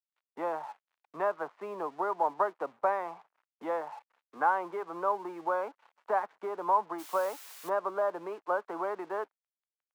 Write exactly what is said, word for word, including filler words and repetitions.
Yeah, never seen a real one break the bank. Yeah, and I ain't give him no leeway. Stacks get him on replay. Never let him eat unless they ready to